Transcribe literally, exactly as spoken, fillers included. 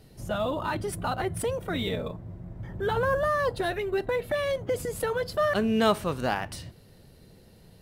So I just thought I'd sing for you. La la la, driving with my friend, this is so much fun. Enough of that.